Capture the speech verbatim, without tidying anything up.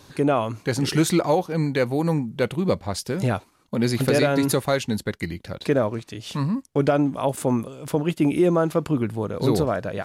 Genau. Dessen Schlüssel auch in der Wohnung da drüber passte. Ja. Und er sich und versehentlich dann, zur Falschen ins Bett gelegt hat. Genau, richtig. Mhm. Und dann auch vom, vom richtigen Ehemann verprügelt wurde so. Und so weiter, ja.